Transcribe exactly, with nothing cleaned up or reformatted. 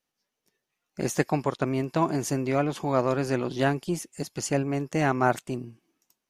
Este comportamiento encendió a los jugadores de los Yankees, especialmente a Martin.